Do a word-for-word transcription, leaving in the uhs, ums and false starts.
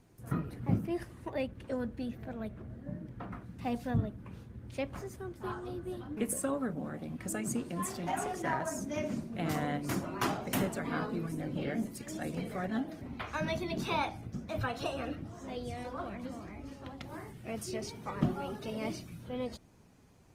I think like it would be for like type of like chips or something maybe. It's so rewarding because I see instant success and the kids are happy when they're here and it's exciting for them. I'm making a kit if I can. A unicorn. It's just fun making it.